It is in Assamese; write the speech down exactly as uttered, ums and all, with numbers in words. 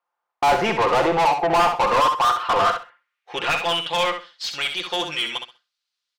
আজি বজালী মহকুমা সদৰ পাঠশালাত সুধাকণ্ঠৰ স্মৃতিসৌধ নিৰ্মাণ